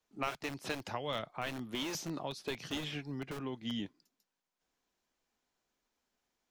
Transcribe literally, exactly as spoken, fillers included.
nach dem Zentaur, einem Wesen aus der griechischen Mythologie.